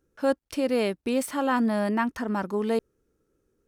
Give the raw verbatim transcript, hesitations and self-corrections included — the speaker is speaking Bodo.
होत थेरे बे सालानो नांथारमारगौलै।